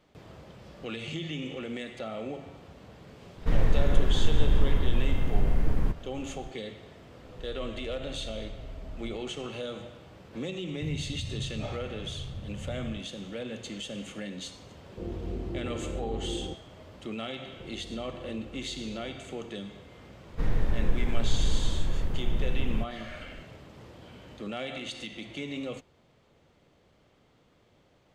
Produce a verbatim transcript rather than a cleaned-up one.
O le healing o le mea tāua. That to celebrate the neighbor, don't forget that on the other side, we also have many, many sisters and brothers and families and relatives and friends. And of course, tonight is not an easy night for them. And we must keep that in mind. Tonight is the beginning of